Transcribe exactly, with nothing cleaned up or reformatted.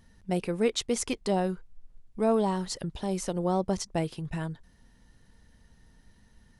Make a rich biscuit dough, roll out and place on a well-buttered baking pan.